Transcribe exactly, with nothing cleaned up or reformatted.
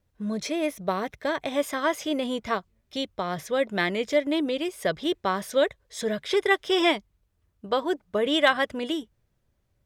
मुझे इस बात का एहसास ही नहीं था कि पासवर्ड मैनेजर ने मेरे सभी पासवर्ड सुरक्षित रखे हैं। बहुत बड़ी राहत मिली।